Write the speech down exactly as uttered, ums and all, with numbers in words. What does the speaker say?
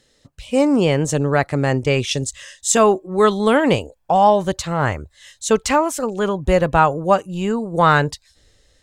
opinions and recommendations. So we're learning all the time. So tell us a little bit about what you want